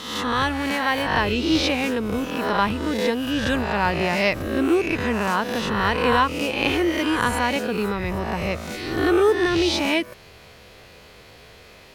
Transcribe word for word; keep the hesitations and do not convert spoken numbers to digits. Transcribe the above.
शुमार होने वाले तारीखी शहर नमरूद की तबाही को जंगी जुर्म करार दिया है। नमरूद के खंडरात का शुमार इराक के अहम तरीन आसार कदीमा में होता है। नमरूद नामी शहर